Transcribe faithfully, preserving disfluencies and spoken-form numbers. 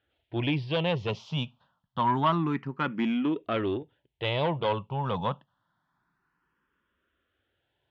পুলিচজনে জেছিক তৰোৱাল লৈ থকা বিল্লু আৰু তেওঁৰ দলটোৰ লগত